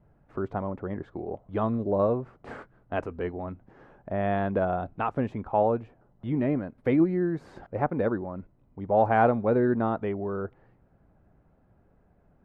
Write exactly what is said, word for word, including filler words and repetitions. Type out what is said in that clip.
first time I went to Ranger School. Young love, that's a big one. And uh, not finishing college, you name it. Failures, they happen to everyone. We've all had them, whether or not they were